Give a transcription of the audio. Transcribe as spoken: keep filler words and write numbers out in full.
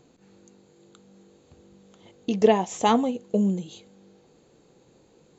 игра самый умный